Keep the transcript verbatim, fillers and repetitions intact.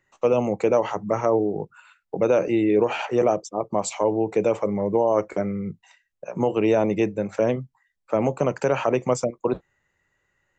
قدم وكده وحبها و... وبدأ يروح يلعب ساعات مع أصحابه وكده، فالموضوع كان مغري يعني جدا، فاهم؟ فممكن أقترح عليك مثلا كرة